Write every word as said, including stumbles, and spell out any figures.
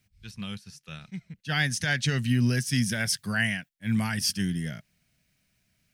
Just noticed that. Giant statue of Ulysses S. Grant in my studio.